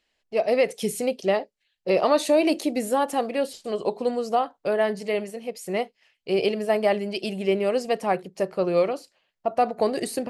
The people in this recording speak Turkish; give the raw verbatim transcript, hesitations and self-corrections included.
Ya evet, kesinlikle. E, ama şöyle ki biz zaten biliyorsunuz okulumuzda öğrencilerimizin hepsini e, elimizden geldiğince ilgileniyoruz ve takipte kalıyoruz. Hatta bu konuda üstün